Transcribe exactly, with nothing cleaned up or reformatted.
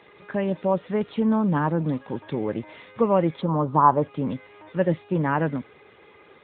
je posvećeno narodnoj kulturi. Govorit ćemo o zavetini, vrsti narodnog